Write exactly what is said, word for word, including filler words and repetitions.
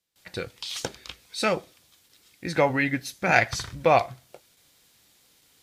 So, he's got really good specs, but